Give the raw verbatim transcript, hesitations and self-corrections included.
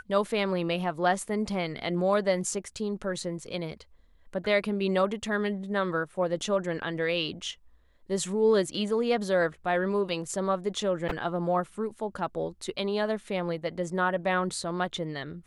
No family may have less than ten and more than sixteen persons in it, but there can be no determined number for the children under age. This rule is easily observed by removing some of the children of a more fruitful couple to any other family that does not abound so much in them.